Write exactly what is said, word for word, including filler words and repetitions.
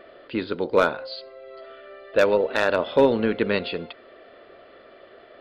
fusible glass. That will add a whole new dimension